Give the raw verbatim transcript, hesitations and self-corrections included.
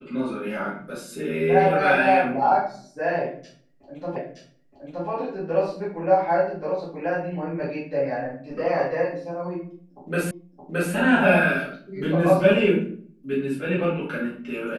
نظري يعني، بس لا لا لا ما- بالعكس، ازاي؟ انت ف... انت فترة الدراسة دي كلها، حياة الدراسة كلها دي مهمة جدا، يعني ابتدائي اعدادي ثانوي. بس بس انا كلها آه، بتيجي في بالنسبه النظري. لي بالنسبه لي برضو كانت